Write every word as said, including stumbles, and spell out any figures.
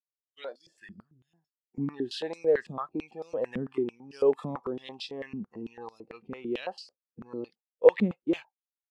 when you're sitting there talking to them and they're getting no comprehension, and you're like, okay, yes, and they're like, okay, yeah,